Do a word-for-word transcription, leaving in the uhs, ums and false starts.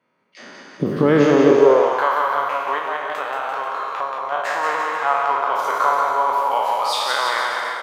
The Prayer of the Law. Government Agreement, the Handbook, Parliamentary Handbook of the Commonwealth of Australia.